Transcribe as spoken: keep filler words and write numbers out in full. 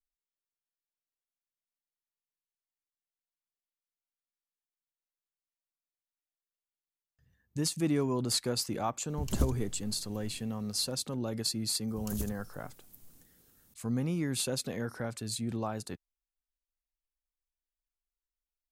This video will discuss the optional tow hitch installation on the Cessna Legacy single-engine aircraft. For many years, Cessna Aircraft has utilized a